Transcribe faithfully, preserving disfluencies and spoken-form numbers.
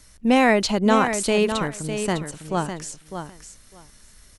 Marriage had not Marriage saved had not her from the sense of flux.